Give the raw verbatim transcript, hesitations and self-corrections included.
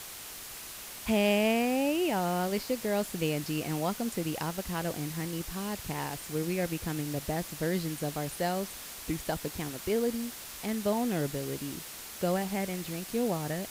Hey y'all, it's your girl Savangie, and welcome to the Avocado and Honey podcast, where we are becoming the best versions of ourselves through self-accountability and vulnerability. Go ahead and drink your water